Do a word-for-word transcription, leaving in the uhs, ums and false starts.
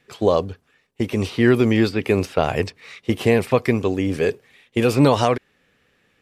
club. He can hear the music inside. He can't fucking believe it. He doesn't know how to